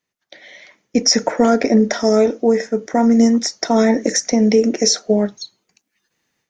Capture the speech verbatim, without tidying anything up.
It is a crag and tile with a prominent tile extending eastwards.